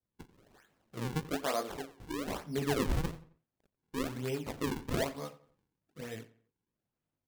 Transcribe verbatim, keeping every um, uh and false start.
muito preparado, melhorando o ambiente que ele estava é,